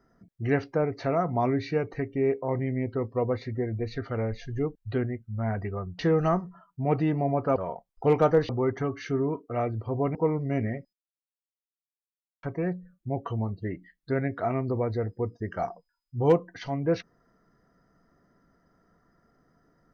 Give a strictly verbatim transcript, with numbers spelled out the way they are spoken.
গ্রেফতার ছাড়া মালয়েশিয়া থেকে অনিয়মিত প্রবাসীদের দেশে ফেরার সুযোগ দৈনিক নয়াদিগন্ত। শিরোনাম মোদি মমতা কলকাতার বৈঠক শুরু রাজভবনে মেনে সাথে মুখ্যমন্ত্রী দৈনিক আনন্দবাজার পত্রিকা। ভোট সন্দেশ